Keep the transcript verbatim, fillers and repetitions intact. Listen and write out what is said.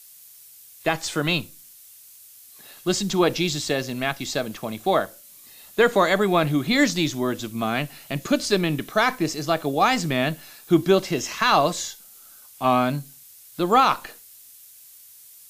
That's for me. Listen to what Jesus says in Matthew seven twenty-four. Therefore, everyone who hears these words of mine and puts them into practice is like a wise man who built his house on the rock.